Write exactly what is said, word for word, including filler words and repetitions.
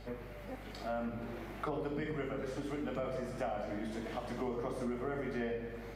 um, called The Big River. This was written about his dad, who used to have to go across the river every day